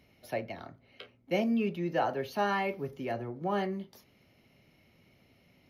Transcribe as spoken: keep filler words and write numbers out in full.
upside down. Then you do the other side with the other one.